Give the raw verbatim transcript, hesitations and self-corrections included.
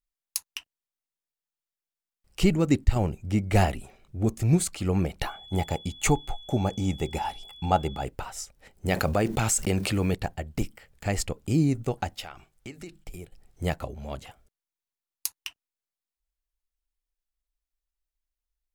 Kidwa dhi town gi gari, wuoth nus kilomita nyaka ichop kuma iidhe gari, madhi bypass. Nyaka bypass en kilomita adek, kaisto iidho acham, idhi tir nyaka Umoja.